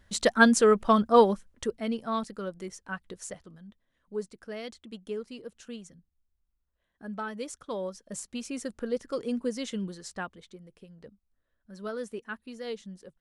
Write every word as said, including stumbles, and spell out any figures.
to answer upon oath to any article of this Act of Settlement was declared to be guilty of treason, and by this clause a species of political inquisition was established in the kingdom, as well as the accusations of